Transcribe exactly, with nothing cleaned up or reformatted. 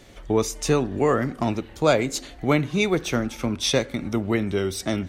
was still warm on the plate when he returned from checking the windows and